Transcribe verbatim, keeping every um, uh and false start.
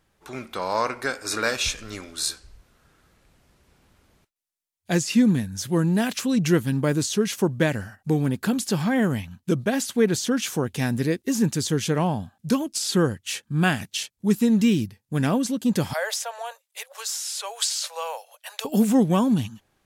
punto org slash news. As humans, we're naturally driven by the search for better. But when it comes to hiring, the best way to search for a candidate isn't to search at all. Don't search, match with Indeed. When I was looking to hire someone, it was so slow and overwhelming.